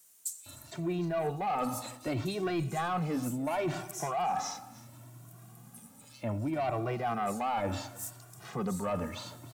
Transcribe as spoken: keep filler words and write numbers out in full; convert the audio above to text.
We know love, that he laid down his life for us, and we ought to lay down our lives for the brothers.